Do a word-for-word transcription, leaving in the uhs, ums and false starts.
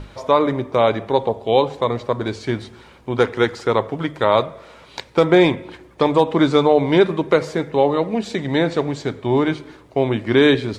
está limitada e protocolos estarão estabelecidos no decreto que será publicado. Também estamos autorizando o aumento do percentual em alguns segmentos, em alguns setores, como igrejas,